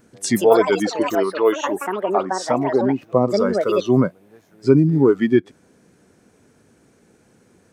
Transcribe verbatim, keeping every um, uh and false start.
Si vole da diskutuju o Joyce-u, ali samo ga njih par zaista razume. Zanimljivo je vidjeti